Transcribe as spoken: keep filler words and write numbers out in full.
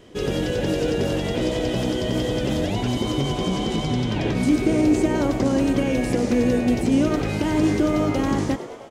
自転車をこいで急ぐ道を街灯が